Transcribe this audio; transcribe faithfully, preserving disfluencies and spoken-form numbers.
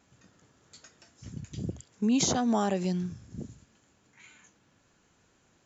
миша марвин